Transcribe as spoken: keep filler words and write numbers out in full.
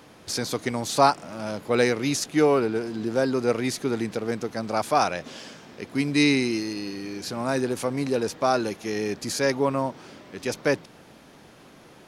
nel senso che non sa eh, qual è il rischio, il livello del rischio dell'intervento che andrà a fare, e quindi se non hai delle famiglie alle spalle che ti seguono e ti aspettano